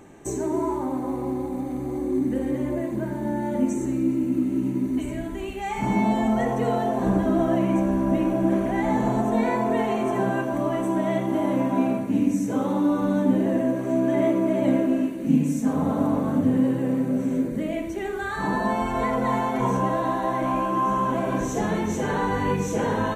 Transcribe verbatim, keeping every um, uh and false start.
Shine, shine, shine.